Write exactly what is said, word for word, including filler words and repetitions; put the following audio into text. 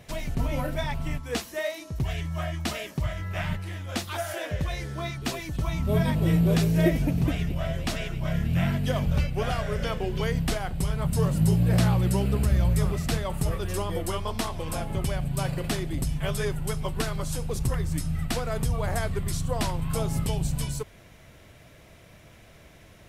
Way, way back in the day. Way, way, way, way back in the day. I said way, way, way, way back in the day. Way, way, way, way back. Yo, well I remember way back when I first moved to Halley, rode the rail. It was stale from the drama where my mama left and wept like a baby and lived with my grandma. Shit was crazy, but I knew I had to be strong, cause most do some